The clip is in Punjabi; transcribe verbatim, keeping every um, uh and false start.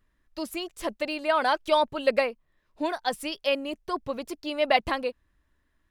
ਤੁਸੀਂ ਛੱਤਰੀ ਲਿਆਉਣਾ ਕਿਉਂ ਭੁੱਲ ਗਏ? ਹੁਣ ਅਸੀਂ ਇੰਨ੍ਹੀ ਧੁੱਪ ਵਿਚ ਕਿਵੇਂ ਬੈਠਾਂਗੇ?